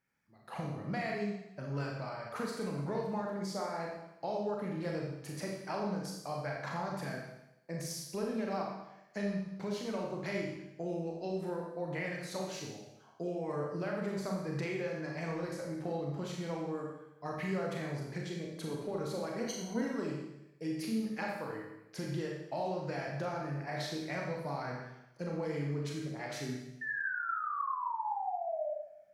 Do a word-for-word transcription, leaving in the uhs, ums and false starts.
my coworker Maddie, and led by Kristen on the growth marketing side, all working together to take elements of that content and splitting it up and pushing it over paid or over organic social, or leveraging some of the data and the analytics that we pulled and pushing it over our P R channels and pitching it to reporters. So like it's really a team effort to get all of that done and actually amplified in a way in which we can actually